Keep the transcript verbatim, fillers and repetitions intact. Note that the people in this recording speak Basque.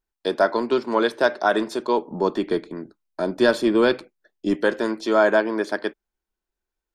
Eta kontuz molestiak arintzeko botikekin, antiazidoek hipertentsioa eragin dezakete.